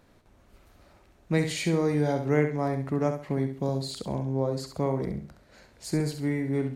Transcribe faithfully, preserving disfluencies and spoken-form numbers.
Make sure you have read my introductory post on voice coding, since we will